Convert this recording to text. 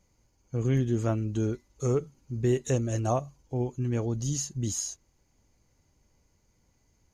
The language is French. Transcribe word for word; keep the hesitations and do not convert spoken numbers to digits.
Rue du vingt-deux E B M N A au numéro dix BIS